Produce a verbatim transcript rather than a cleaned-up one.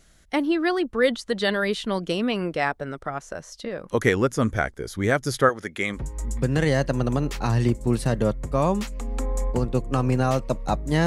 And he really bridged the generational gaming gap in the process too. Okay, let's unpack this. We have to start with the game. Bener ya teman-teman, ahli pulsa dot com untuk nominal top up-nya